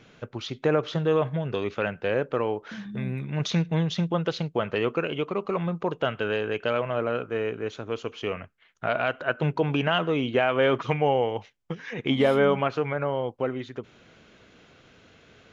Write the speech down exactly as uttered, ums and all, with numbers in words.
Me pusiste la opción de dos mundos diferentes, ¿eh? Pero Ujú. mm, un cin- un cincuenta cincuenta. Yo creo, yo creo que lo más importante de, de cada una de, la- de, de esas dos opciones. Ha- ha- Hazte un combinado y ya veo cómo, y ya veo más o menos cuál visito